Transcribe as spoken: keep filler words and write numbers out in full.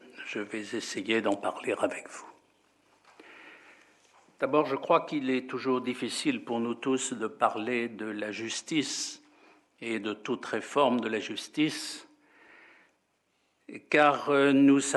je vais essayer d'en parler avec vous. D'abord, je crois qu'il est toujours difficile pour nous tous de parler de la justice et de toute réforme de la justice, car nous